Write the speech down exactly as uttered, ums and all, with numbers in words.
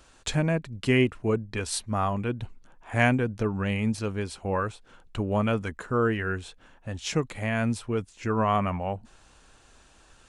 Lieutenant Gatewood dismounted, handed the reins of his horse to one of the couriers, and shook hands with Geronimo.